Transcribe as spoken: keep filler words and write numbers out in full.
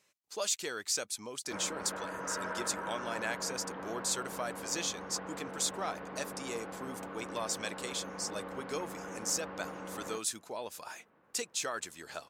PlushCare accepts most insurance plans and gives you online access to board-certified physicians who can prescribe F D A-approved weight loss medications like Wegovy and Zepbound for those who qualify. Take charge of your health